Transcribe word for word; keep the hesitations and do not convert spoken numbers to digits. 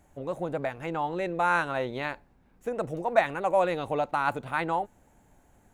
ผมก็ควรจะแบ่งให้น้องเล่นบ้างอะไรอย่างเงี้ยซึ่งแต่ผมก็แบ่งนั้นเราก็เล่นกันคนละตาสุดท้ายน้อง